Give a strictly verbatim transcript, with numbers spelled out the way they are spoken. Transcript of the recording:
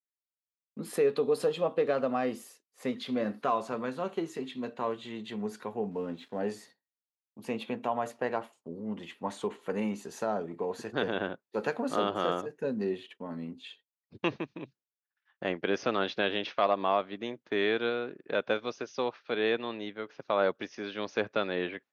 Não sei, eu tô gostando de uma pegada mais sentimental, sabe, mas não aquele sentimental de de música romântica, mas um sentimental mais pega fundo, tipo uma sofrência, sabe, igual o sertane tô até começando a gostar de Aham. sertanejo ultimamente. É impressionante, né, a gente fala mal a vida inteira, e até você sofrer num nível que você fala: "Eu preciso de um sertanejo".